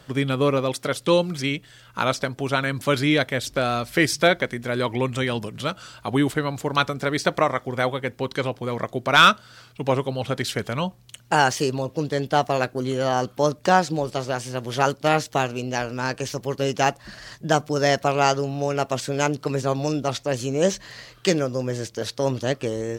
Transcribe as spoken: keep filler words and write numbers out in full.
coordinadora dels Tres Tombs, i ara estem posant èmfasi a aquesta festa que tindrà lloc l'onze i el dotze. Avui ho fem en format entrevista, però recordeu que aquest podcast el podeu recuperar. Suposo que molt satisfeta, no? Uh, sí, molt contenta per l'acollida del podcast. Moltes gràcies a vosaltres per brindar-me aquesta oportunitat de poder parlar d'un món apassionant com és el món dels traginers, que no només és Tres Tombs, eh, que